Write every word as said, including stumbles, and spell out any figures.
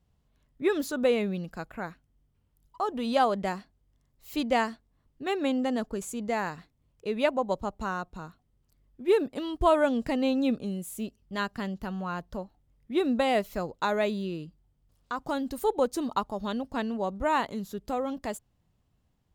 Wiem so bɛyɛ nwini kakra. Odu yaw da, fida, memenda na kwasi da a, ewia bɔbɔ papaapa. Wiem mpo renka n'enyim nsi na akantam atɔ. Wiem bɛyɛ fɛw ara yie. Akwantufo botum akɔhwane kwan wɔ bere a nsutɔ renkasa.